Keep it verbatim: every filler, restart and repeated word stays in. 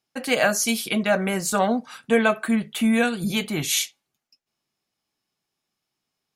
er sich in der Maison de la Culture Jiddisch.